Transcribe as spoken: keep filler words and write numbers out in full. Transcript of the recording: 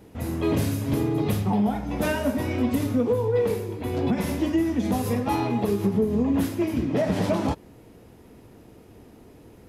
Oh, I got a feeling you go hooey when you do the smoking like the boogie. Yeah, come on.